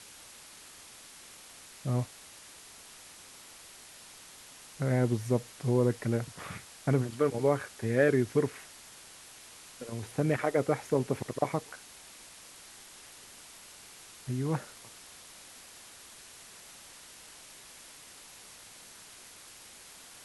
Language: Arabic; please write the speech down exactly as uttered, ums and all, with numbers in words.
اه. ايه بالظبط، هو ده الكلام. انا بالنسبه لي الموضوع اختياري صرف. لو مستني حاجه تحصل تفرحك. ايوه.